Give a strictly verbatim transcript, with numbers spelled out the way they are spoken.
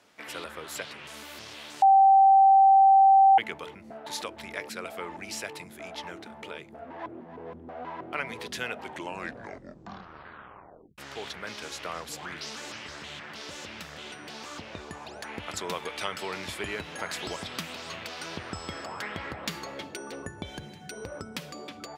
X L F O settings. Trigger button to stop the X L F O resetting for each note I play. And I'm going to turn up the glide knob. Portamento style smoothing. That's all I've got time for in this video. Thanks for watching.